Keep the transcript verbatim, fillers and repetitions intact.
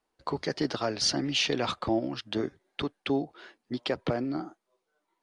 La cocathédrale Saint-Michel-Archange de Totonicapán